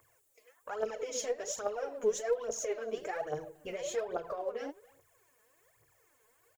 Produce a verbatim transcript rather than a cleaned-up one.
A la mateixa cassola poseu la ceba picada i deixeu-la coure